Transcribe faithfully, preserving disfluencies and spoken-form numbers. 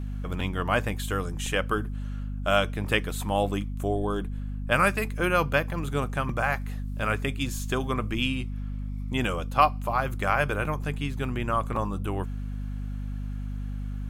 Evan Ingram. I think Sterling Shepard uh, can take a small leap forward. And I think Odell Beckham's going to come back. And I think he's still going to be, you know, a top five guy, but I don't think he's going to be knocking on the door.